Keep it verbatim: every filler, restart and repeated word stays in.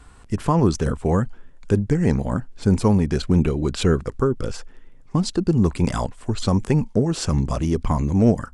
It follows, therefore, that Barrymore, since only this window would serve the purpose, must have been looking out for something or somebody upon the moor.